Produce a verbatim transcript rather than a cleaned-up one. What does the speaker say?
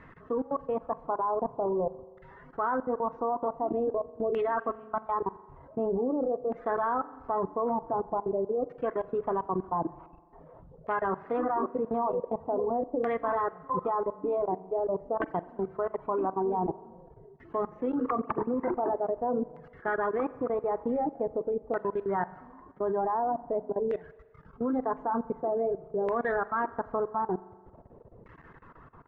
tú esas palabras habló. ¿Cuál de vosotros, amigos, morirá por mi mañana? Ninguno reposará tan solo San Juan de Dios que recita la campana. Para usted, gran Señor, esta muerte preparada, ya lo llevan, ya lo sacan, un jueves por la mañana. Con cinco minutos para cargar, cada vez que veía Jesucristo brillar, lo lloraba Tres María, una era Santa Isabel, la otra era Marta, su hermana.